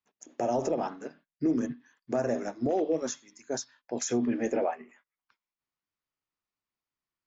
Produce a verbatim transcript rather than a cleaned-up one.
Per altra banda, Numen va rebre molt bones crítiques pel seu primer treball.